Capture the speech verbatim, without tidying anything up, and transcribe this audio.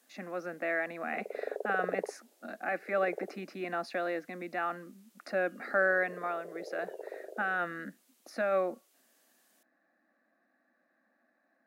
wasn't there anyway. Um, it's I feel like the T T in Australia is going to be down to her and Marlon Russa. Um, so